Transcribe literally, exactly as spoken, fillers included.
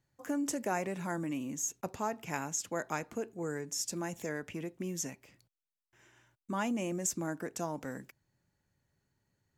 Welcome to Guided Harmonies, a podcast where I put words to my therapeutic music. My name is Margaret Dahlberg.